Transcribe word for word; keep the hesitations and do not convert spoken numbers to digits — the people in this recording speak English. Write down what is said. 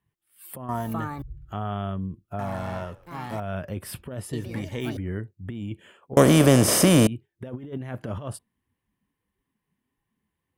fun, fun. Um, uh, uh, expressive behavior, B, or even C, that we didn't have to hustle.